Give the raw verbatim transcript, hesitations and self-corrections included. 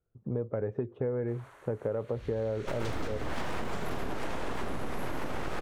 Me parece chévere sacar a pasear a, a los perros.